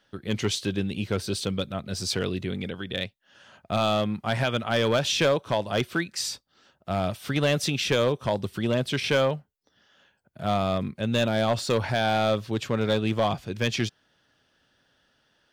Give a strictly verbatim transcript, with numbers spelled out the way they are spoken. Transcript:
We're interested in the ecosystem, but not necessarily doing it every day. Um, I have an iOS show called iFreaks, a freelancing show called The Freelancer Show. Um, and then I also have, which one did I leave off? Adventures.